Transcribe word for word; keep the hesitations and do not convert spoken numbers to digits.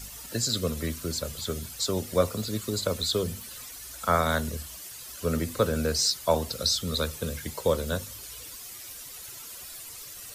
this is going to be the first episode. So welcome to the first episode, and I'm going to be putting this out as soon as I finish recording it.